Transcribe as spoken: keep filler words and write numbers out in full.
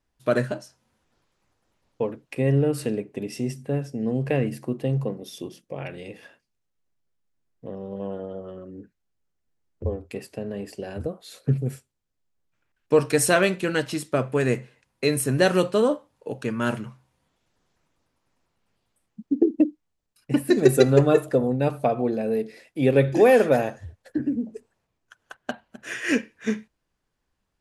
parejas? ¿Por qué los electricistas nunca discuten con sus parejas? Ah, ¿porque están aislados? Porque saben que una chispa puede encenderlo todo o quemarlo. Este me sonó más como una fábula de... Y recuerda.